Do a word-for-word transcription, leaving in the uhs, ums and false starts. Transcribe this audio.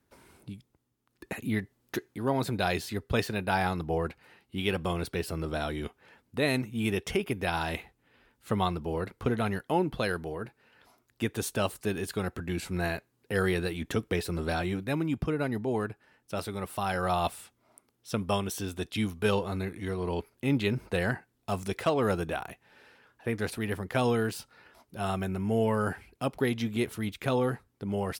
You, you're you're rolling some dice. You're placing a die on the board. You get a bonus based on the value. Then you get to take a die from on the board, put it on your own player board, get the stuff that it's going to produce from that area that you took based on the value. Then when you put it on your board, it's also going to fire off some bonuses that you've built on the, your little engine there of the color of the die. I think there's three different colors, um, and the more upgrades you get for each color, the more